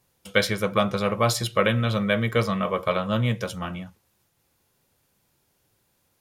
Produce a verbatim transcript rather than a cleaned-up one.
Espècies de plantes herbàcies perennes endèmiques de Nova Caledònia i Tasmània.